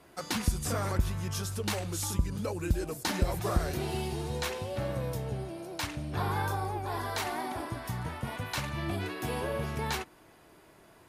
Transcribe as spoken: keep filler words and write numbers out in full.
A piece of time, I'll give you just a moment so you know that it'll be alright.